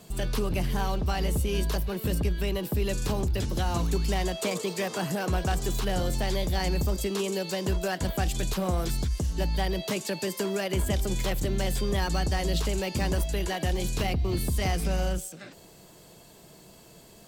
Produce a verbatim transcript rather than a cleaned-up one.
Tastatur gehauen, weil es hieß, dass man fürs Gewinnen viele Punkte braucht. Du kleiner Technik-Rapper, hör mal, was du flowst. Deine Reime funktionieren nur, wenn du Wörter falsch betonst. Laut deinem Picture bist du ready, Sets und Kräfte messen, aber deine Stimme kann das Bild leider nicht backen. Sazzles.